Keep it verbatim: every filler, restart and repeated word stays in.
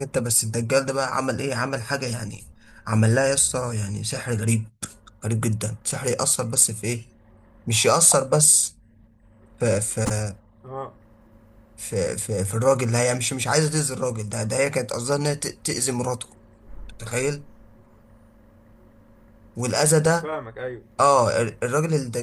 انت بس الدجال ده بقى عمل ايه؟ عمل حاجة يعني، عمل لها يا اسطى يعني سحر غريب، غريب جدا. سحر يأثر بس في ايه؟ مش يأثر بس في في اه. في في, في الراجل ده، هي مش مش عايزة تأذي الراجل ده، ده هي كانت قصدها انها ت- تأذي مراته. تخيل. والأذى ده، فاهمك، ايوه. اه ال- الراجل